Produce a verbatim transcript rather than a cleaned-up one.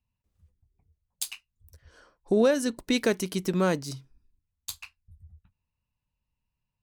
Huwezi kupika tikiti maji.